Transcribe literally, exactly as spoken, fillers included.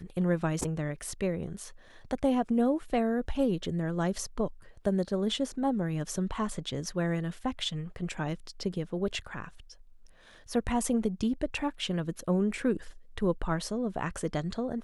in revising their experience that they have no fairer page in their life's book than the delicious memory of some passages wherein affection contrived to give a witchcraft, surpassing the deep attraction of its own truth to a parcel of accidental and